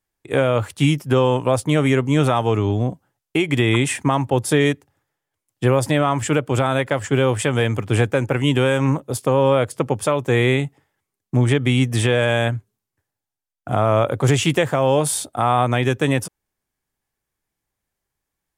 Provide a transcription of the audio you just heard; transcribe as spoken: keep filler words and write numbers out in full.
chtít do vlastního výrobního závodu, i když mám pocit, že vlastně mám všude pořádek a všude o všem vím, protože ten první dojem z toho, jak jsi to popsal ty, může být, že uh, jako řešíte chaos a najdete něco,